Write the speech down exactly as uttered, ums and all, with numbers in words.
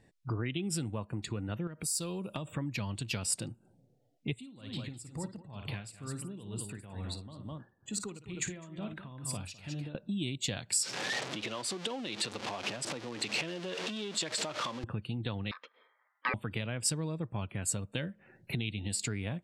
Greetings and welcome to another episode of From John to Justin. If you like, you can support the podcast for as little as three dollars a month. Just go to patreon.com slash CanadaEHX. You can also donate to the podcast by going to Canada E H X dot com and clicking donate. Don't forget, I have several other podcasts out there. Canadian History X,